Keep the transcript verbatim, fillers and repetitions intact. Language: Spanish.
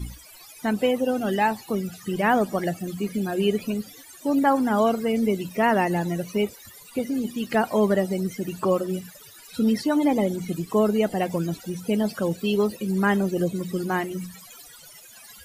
San Pedro Nolasco, inspirado por la Santísima Virgen, funda una orden dedicada a la merced, que significa obras de misericordia. Su misión era la de misericordia para con los cristianos cautivos en manos de los musulmanes.